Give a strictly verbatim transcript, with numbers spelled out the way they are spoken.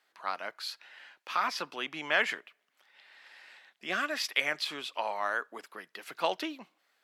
products possibly be measured? The honest answers are with great difficulty,